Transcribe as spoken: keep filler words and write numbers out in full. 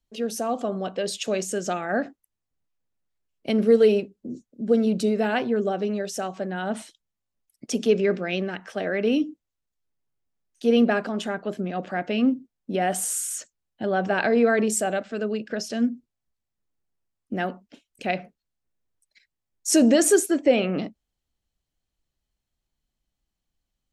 yourself on what those choices are. And really, when you do that, you're loving yourself enough to give your brain that clarity. Getting back on track with meal prepping. Yes, I love that. Are you already set up for the week, Kristen? No. Okay. So this is the thing.